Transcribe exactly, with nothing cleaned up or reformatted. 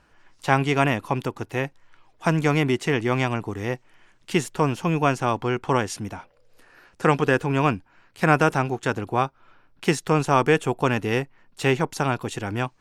장기간의 검토 끝에 환경에 미칠 영향을 고려해 키스톤 송유관 사업을 포로했습니다. 트럼프 대통령은 캐나다 당국자들과 키스톤 사업의 조건에 대해 재협상할 것이라며